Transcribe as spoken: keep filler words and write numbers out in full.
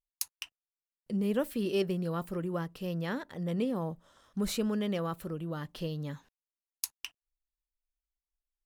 Nairobi ĩ thĩinĩ wa bũrũri wa Kenya na nĩyo mũciĩ mũnene wa bũrũri wa Kenya.